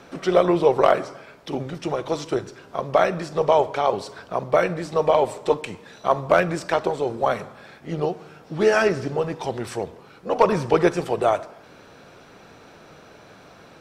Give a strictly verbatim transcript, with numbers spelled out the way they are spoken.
two trailer loads of rice to give to my constituents. I'm buying this number of cows. I'm buying this number of turkey. I'm buying these cartons of wine. You know, where is the money coming from? Nobody is budgeting for that.